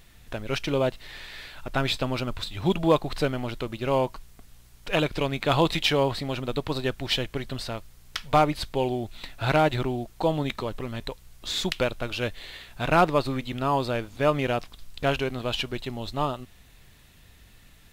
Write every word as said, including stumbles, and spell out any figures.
tam je rozčuľovať a tam ešte tam môžeme pustiť hudbu, akú chceme, môže to byť rock, elektronika, hocičo si môžeme dať do pozadia púšťať, pri tom sa baviť spolu, hrať hru, komunikovať, podľa mňa je to super, takže rád vás uvidím, naozaj veľmi rád, každého jedno z vás, čo budete môcť na